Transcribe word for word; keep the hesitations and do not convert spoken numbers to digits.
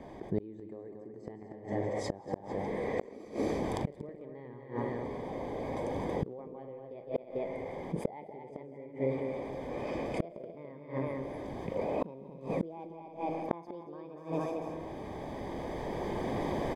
They usually go right through the center of the south side. It's working now. The warm weather, yeah, yeah, yeah. It's actually December. Test it now. And we had, had last week minus, minus.